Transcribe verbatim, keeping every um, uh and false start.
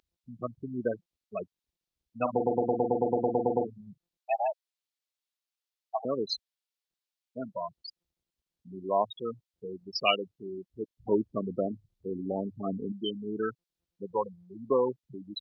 continue to like number. I noticed Sandbox, the roster, they decided to put Post on the bench for a long time in-game leader. They brought in Lebo, who used